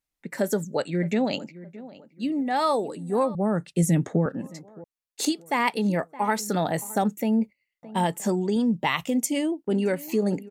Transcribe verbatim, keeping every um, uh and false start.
because of what you're doing. You know your work is important. Keep that in your arsenal as something uh, to lean back into when you are feeling